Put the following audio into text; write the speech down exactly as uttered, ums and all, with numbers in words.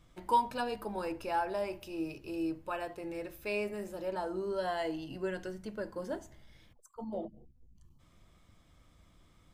El cónclave como de que habla de que eh, para tener fe es necesaria la duda y, y bueno, todo ese tipo de cosas. Es como,